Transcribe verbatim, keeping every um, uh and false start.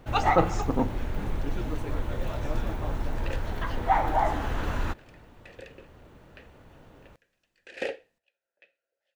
Estação.